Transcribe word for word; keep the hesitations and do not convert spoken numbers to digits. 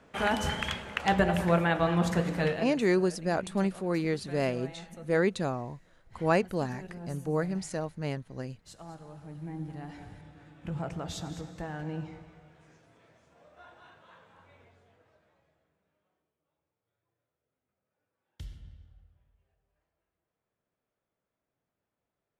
Andrew was about twenty-four years of age, very tall, quite black, and bore himself manfully.